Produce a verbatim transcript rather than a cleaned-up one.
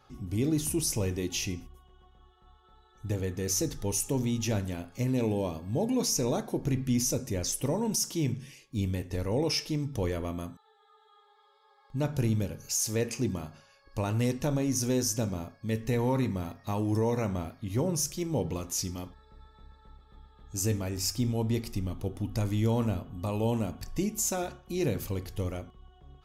bili su sljedeći. devedeset posto viđanja en el o-a moglo se lako pripisati astronomskim i meteorološkim pojavama. Na primjer, svetlima, planetama i zvezdama, meteorima, aurorama, jonskim oblacima. Zemaljskim objektima poput aviona, balona, ptica i reflektora.